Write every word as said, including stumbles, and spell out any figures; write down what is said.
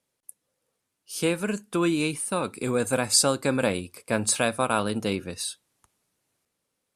Llyfr dwyieithog yw Y Ddresel Gymreig gan Trefor Alun Davies.